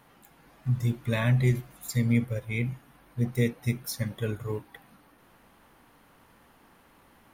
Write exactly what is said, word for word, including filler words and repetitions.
The plant is semi-buried, with a thick central root.